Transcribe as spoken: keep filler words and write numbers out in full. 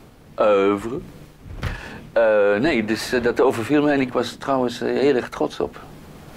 Oeuvre. Uh, nee, dus uh, dat overviel me en ik was er trouwens uh, heel erg trots op.